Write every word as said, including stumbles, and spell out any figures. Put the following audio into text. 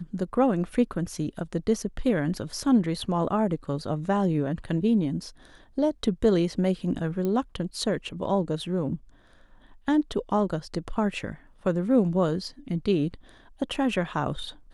the growing frequency of the disappearance of sundry small articles of value and convenience led to Billy's making a reluctant search of Olga's room, and to Olga's departure, for the room was, indeed, a treasure house,